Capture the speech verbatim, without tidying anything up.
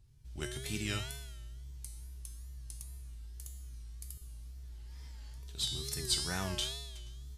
Wikipedia. Just move things around.